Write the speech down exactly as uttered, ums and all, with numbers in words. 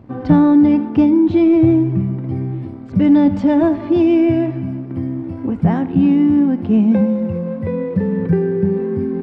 Tonic and gin, it's been a tough year without you again.